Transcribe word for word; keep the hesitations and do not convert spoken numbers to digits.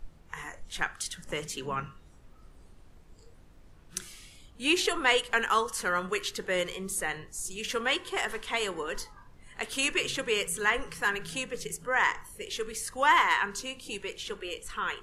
uh, chapter thirty-one. You shall make an altar on which to burn incense. You shall make it of acacia wood. A cubit shall be its length, and a cubit its breadth. It shall be square, and two cubits shall be its height.